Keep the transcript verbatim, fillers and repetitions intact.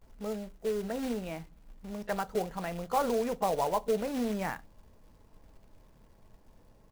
มึงกูไม่มีไงมึงจะมาทวงทำไมมึงก็รู้อยู่เปล่าวะว่ากูไม่มีอ่ะ